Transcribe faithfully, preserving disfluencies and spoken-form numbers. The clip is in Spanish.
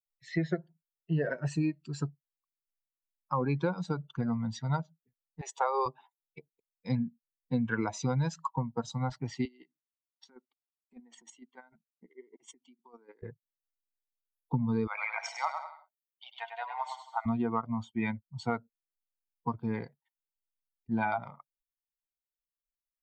Sí, o sea, y así, o sea, ahorita, o sea, que lo mencionas, he estado e en en relaciones con personas que sí, o sea, que necesitan e e ese tipo de como de validación y tendemos a no llevarnos bien, o sea, porque la